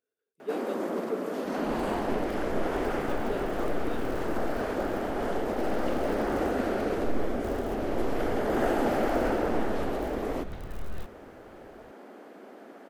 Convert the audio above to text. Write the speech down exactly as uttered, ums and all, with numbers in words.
या